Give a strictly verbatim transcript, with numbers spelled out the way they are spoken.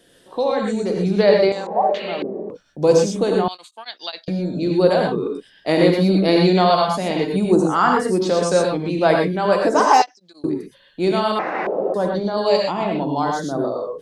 Of course, you that you that damn marshmallow, but you putting on the front like you you whatever. And if you and you know what I'm saying, if you was honest with yourself and be like, you know what, because I had to do it. You know, like you know what, I am a marshmallow.